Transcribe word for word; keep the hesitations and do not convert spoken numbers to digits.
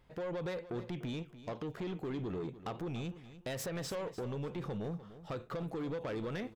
এপৰ বাবে OTP autofill কৰিবলৈ আপুনি এছএমএছৰ অনুমতিসমূহ সক্ষম কৰিব পাৰিবনে